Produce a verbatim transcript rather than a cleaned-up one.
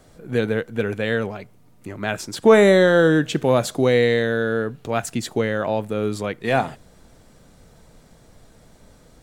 that are, that are there, like, you know, Madison Square, Chippewa Square, Pulaski Square, all of those, like, yeah.